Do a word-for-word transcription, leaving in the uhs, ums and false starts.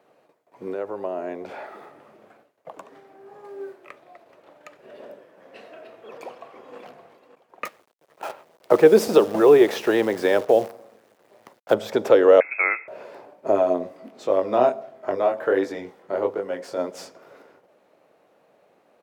Never mind. Okay, this is a really extreme example. I'm just going to tell you right. Um, so I'm not, I'm not crazy. I hope it makes sense.